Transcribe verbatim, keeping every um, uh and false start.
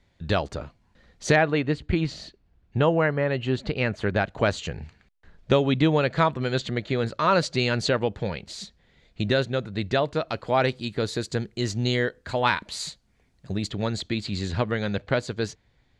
Delta. Sadly, this piece nowhere manages to answer that question. Though we do want to compliment Mister McEwen's honesty on several points. He does note that the Delta aquatic ecosystem is near collapse. At least one species is hovering on the precipice